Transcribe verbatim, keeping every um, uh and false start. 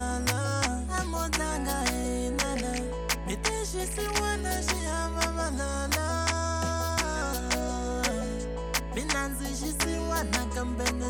amotanga inana miteshi siwana shiyama banana binanzi shisiwana kambene